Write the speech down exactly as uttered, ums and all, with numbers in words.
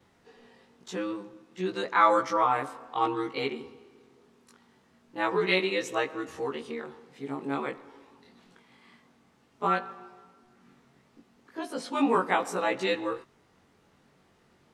to do the hour drive on Route eighty. Now, Route eighty is like Route forty here, if you don't know it. But because the swim workouts that I did were